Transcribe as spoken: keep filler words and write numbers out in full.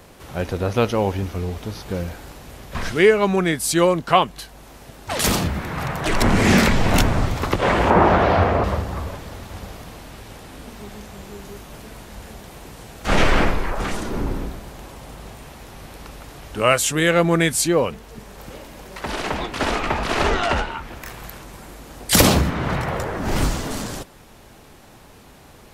Alter, das latscht auch auf jeden Fall hoch. Das ist geil. Schwere Munition kommt. Du hast schwere Munition.